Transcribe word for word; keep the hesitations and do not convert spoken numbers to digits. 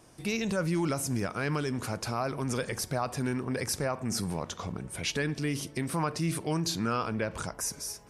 Im G-Interview lassen wir einmal im Quartal unsere Expertinnen und Experten zu Wort kommen. Verständlich, informativ und nah an der Praxis.